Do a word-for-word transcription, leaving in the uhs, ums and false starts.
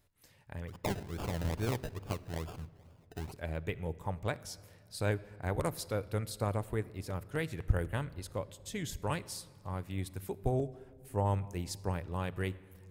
Um, it's probably far more difficult, the calculation is uh, a bit more complex. So uh, what I've st done to start off with is I've created a program. It's got two sprites. I've used the football from the sprite library,